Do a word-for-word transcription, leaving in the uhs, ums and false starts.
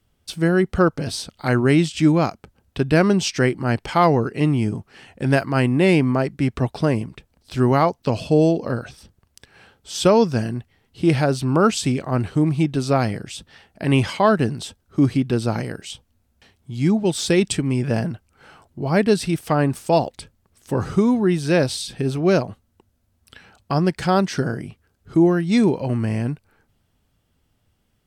this very purpose I raised you up, to demonstrate my power in you, and that my name might be proclaimed throughout the whole earth. So then, he has mercy on whom he desires, and he hardens who he desires. You will say to me then, why does he find fault? For who resists his will? On the contrary, who are you, O man,